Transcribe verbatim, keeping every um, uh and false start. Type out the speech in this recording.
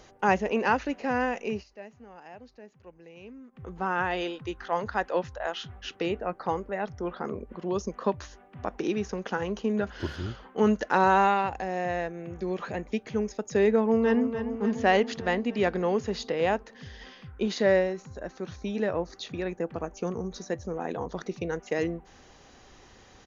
Also in Afrika ist das noch ein ernstes Problem, weil die Krankheit oft erst spät erkannt wird durch einen großen Kopf bei Babys und Kleinkinder mhm. und auch ähm, durch Entwicklungsverzögerungen. Und selbst wenn die Diagnose steht, ist es für viele oft schwierig, die Operation umzusetzen, weil einfach die finanziellen